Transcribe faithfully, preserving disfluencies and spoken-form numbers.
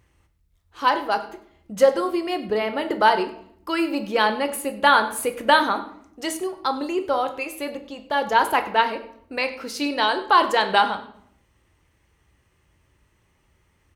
ਹਰ ਵਕਤ ਜਦੋਂ ਵੀ ਮੈਂ ਬ੍ਰਹਿਮੰਡ ਬਾਰੇ ਕੋਈ ਵਿਗਿਆਨਕ ਸਿਧਾਂਤ ਸਿੱਖਦਾ ਹਾਂ ਜਿਸ ਨੂੰ ਅਮਲੀ ਤੌਰ 'ਤੇ ਸਿੱਧ ਕੀਤਾ ਜਾ ਸਕਦਾ ਹੈ, ਮੈਂ ਖੁਸ਼ੀ ਨਾਲ ਭਰ ਜਾਂਦਾ ਹਾਂ।